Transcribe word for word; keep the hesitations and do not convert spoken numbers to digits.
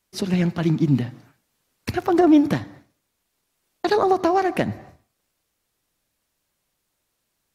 surga yang paling indah. Kenapa nggak minta? Padahal Allah tawarkan.